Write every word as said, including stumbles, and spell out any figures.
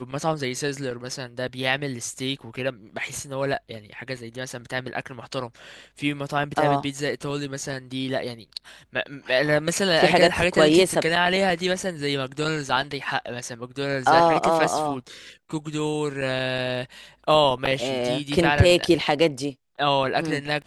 مطعم زي سيزلر مثلا ده بيعمل ستيك وكده، بحس ان هو لا يعني حاجه زي دي مثلا بتعمل اكل محترم. في مطاعم بتعمل اه، بيتزا ايطالي مثلا دي لا يعني، ما ما- انا مثلا في اجل حاجات الحاجات اللي انت كويسة. بتتكلم عليها دي مثلا زي ماكدونالدز، عندي حق مثلا ماكدونالدز اه الحاجات اه الفاست اه. فود، كوك دور اه، آه، ماشي، آه، دي دي فعلا. كنتاكي الحاجات دي. اه الاكل مم. هناك